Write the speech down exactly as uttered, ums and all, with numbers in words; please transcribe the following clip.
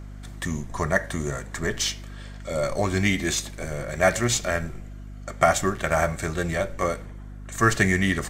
to connect to uh, Twitch. Uh, all you need is uh, an address and a password that I haven't filled in yet, but the first thing you need of